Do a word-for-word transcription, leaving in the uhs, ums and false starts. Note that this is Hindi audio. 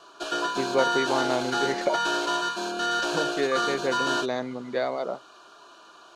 इस बार कोई बहाना नहीं देगा। ओके, ऐसे सडन प्लान बन गया हमारा।